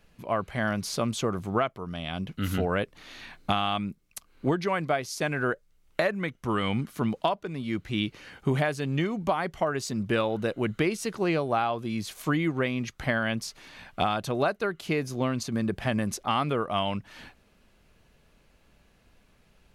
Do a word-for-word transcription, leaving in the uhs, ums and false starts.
our parents some sort of reprimand mm-hmm. for it. Um, we're joined by Senator Ed McBroom from up in the U P, who has a new bipartisan bill that would basically allow these free-range parents uh, to let their kids learn some independence on their own.